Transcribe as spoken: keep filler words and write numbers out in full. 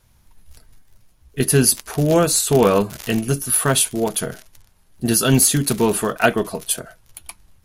It has poor soil and little fresh water, and is unsuitable for agriculture.